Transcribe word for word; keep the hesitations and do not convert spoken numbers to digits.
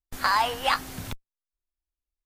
哎呀！